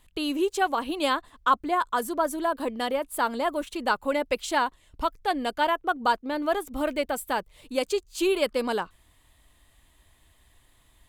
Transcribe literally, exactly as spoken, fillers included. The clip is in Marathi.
टीव्हीच्या वाहिन्या आपल्या आजूबाजूला घडणाऱ्या चांगल्या गोष्टी दाखवण्यापेक्षा फक्त नकारात्मक बातम्यांवरच भर देत असतात याची चीड येते मला.